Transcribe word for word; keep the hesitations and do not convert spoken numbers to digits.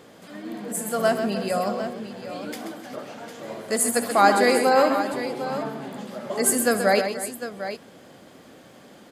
This is the left medial. This is the quadrate lobe. This is the right.